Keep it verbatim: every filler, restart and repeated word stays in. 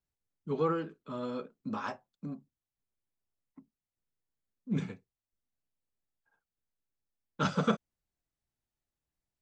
요거를, 어, 마, 음, 네.